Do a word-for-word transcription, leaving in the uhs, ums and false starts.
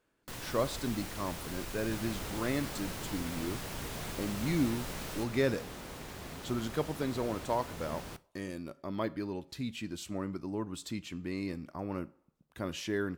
Trust and be confident that it is granted to you, and you will get it. So there's a couple things I want to talk about, and I might be a little teachy this morning, but the Lord was teaching me, and I want to kind of share and